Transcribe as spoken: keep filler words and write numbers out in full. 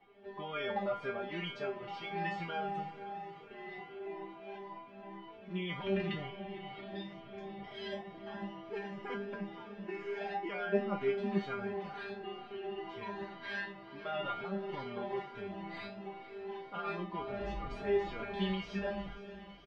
声を出せばユリちゃんは死んでしまうぞ。日本語やればできるじゃないか。けどまだはっぽん残っている。あの子たちの生死は君次第だ。